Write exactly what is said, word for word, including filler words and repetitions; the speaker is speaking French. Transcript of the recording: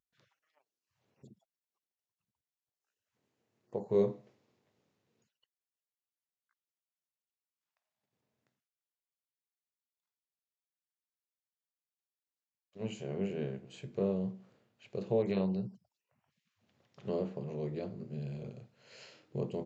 Pourquoi? Moi, j'avoue, j'ai- je suis pas, je suis pas trop regardé. Ouais, faudrait que je regarde, mais euh, bon, attends.